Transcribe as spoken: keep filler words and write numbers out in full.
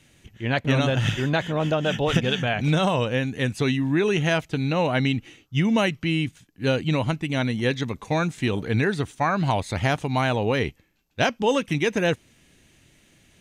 You're not going you know? to run down that bullet and get it back. No, and, and so you really have to know. I mean, you might be, uh, you know, hunting on the edge of a cornfield, and there's a farmhouse a half a mile away. That bullet can get to that